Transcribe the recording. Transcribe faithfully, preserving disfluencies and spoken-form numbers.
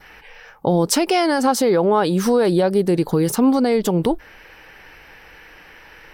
어, 책에는 사실 영화 이후의 이야기들이 거의 삼분의 일 정도?